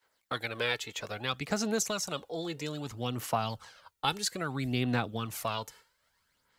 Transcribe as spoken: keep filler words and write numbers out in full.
are going to match each other. Now, because in this lesson I'm only dealing with one file, I'm just going to rename that one file